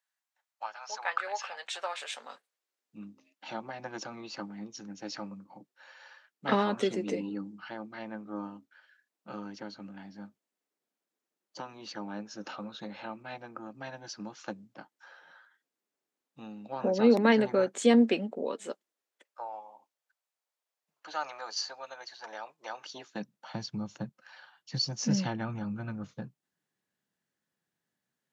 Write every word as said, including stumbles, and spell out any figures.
哇，当时 我, 我感觉我可能知道是什么。嗯，还要卖那个章鱼小丸子呢，在校门口，卖糖水的也有，还有卖那个呃叫什么来着？章鱼小丸子、糖水，还有卖那个卖那个什么粉的。嗯，忘了我们有卖那个煎饼果子。哦，不知道你没有吃过那个，就是凉凉皮粉还是什么粉，就是吃起来凉凉的那个粉。